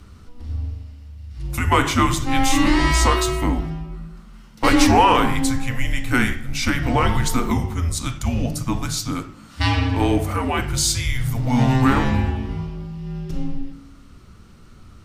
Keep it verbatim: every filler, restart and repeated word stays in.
through my chosen instrument of the saxophone, I try to communicate and shape a language that opens a door to the listener of how I perceive the world around me.